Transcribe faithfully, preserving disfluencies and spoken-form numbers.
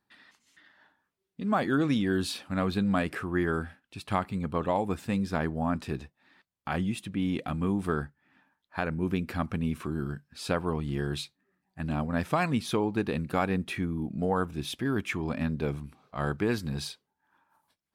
In my early years, when I was in my career, just talking about all the things I wanted, I used to be a mover, had a moving company for several years. And uh, when I finally sold it and got into more of the spiritual end of our business,